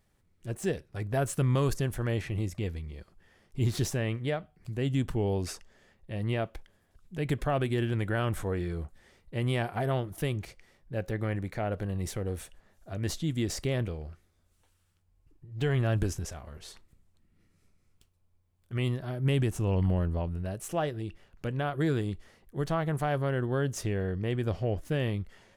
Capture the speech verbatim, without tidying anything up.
That's it. Like, that's the most information he's giving you. He's just saying, yep, they do pools, and yep, they could probably get it in the ground for you. And yeah, I don't think that they're going to be caught up in any sort of uh, mischievous scandal during non-business hours. I mean, uh, maybe it's a little more involved than that, slightly, but not really. We're talking five hundred words here, maybe the whole thing.